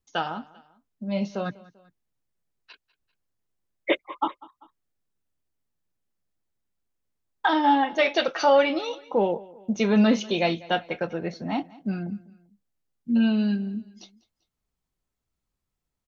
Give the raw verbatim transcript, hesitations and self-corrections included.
した瞑想に。ああ、じゃあちょっと香りに、こう、自分の意識がいったってことですね。うん。うん。